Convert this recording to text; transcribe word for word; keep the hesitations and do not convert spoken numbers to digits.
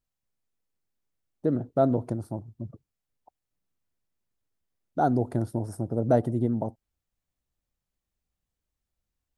Değil mi? Ben de okyanusun ortasına. Ben de okyanusun ortasına kadar. Belki de gemi bat.